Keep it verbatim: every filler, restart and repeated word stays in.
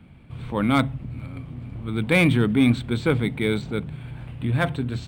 for not, uh, the danger of being specific is that you have to decide